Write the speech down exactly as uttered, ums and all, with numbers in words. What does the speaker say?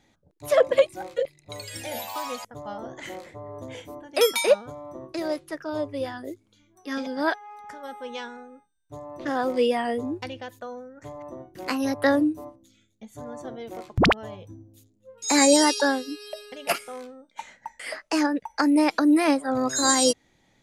じゃないです。え、どうでしたか？どうでしたか？え、え、めっちゃ可愛いやん。やば。可愛いやん。可愛いやん。ありがとう。ありがとう。え、その喋ること可愛い。え、ありがとう。ありがとう。え、お、おね、お姉さんも可愛い。